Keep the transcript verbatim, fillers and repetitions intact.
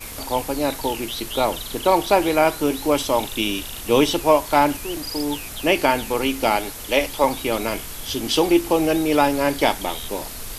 ของพยาธิโควิด สิบเก้า จะต้องใช้เวลาเกินกว่าสองปีโดยเฉพาะการฟื้นฟูในการบริการและท่องเที่ยวนั้นซึ่งสงฤทธิ์ผลนั้นมีรายงานจากบางกอก